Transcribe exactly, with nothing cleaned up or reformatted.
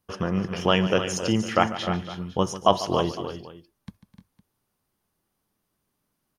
claimed that steam traction was obsolete.